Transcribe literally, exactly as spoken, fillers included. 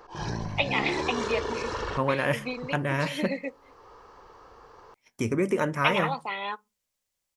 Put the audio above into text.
Anh à, anh Việt. Không anh Á, Vin anh Á. Chị có biết tiếng Anh Thái Anh Á không? là sao?